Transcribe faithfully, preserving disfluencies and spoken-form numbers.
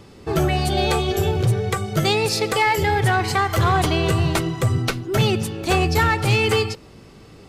देश गेलो रसातले मिथ्ये जादेर